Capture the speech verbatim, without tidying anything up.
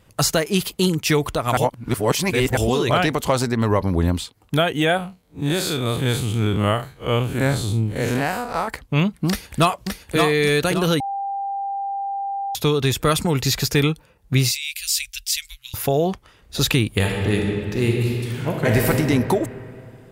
Altså, der er ikke én joke, der rammer. Det får ikke ikke overhovedet ikke. Og det er på trods af det med Robin Williams. Nej, ja. Yes. Ja. Ja. Mm. Mm. Nå, øh, der er en, der hedder stået, det er spørgsmål, de skal stille. Hvis I ikke har set The Timber Will Fall, så skal I... Ja, det, det er ikke... Okay. Er det fordi, det er en god